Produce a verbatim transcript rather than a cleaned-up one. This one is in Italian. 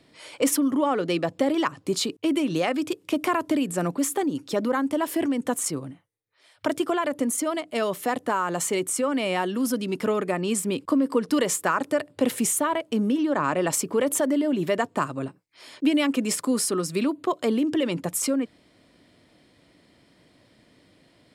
e sul ruolo dei batteri lattici e dei lieviti che caratterizzano questa nicchia durante la fermentazione. Particolare attenzione è offerta alla selezione e all'uso di microrganismi come colture starter per fissare e migliorare la sicurezza delle olive da tavola. Viene anche discusso lo sviluppo e l'implementazione